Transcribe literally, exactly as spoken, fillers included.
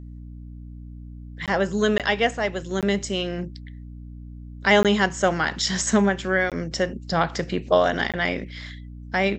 I was limit. I guess I was limiting. I only had so much, so much room to talk to people, and I, and I, I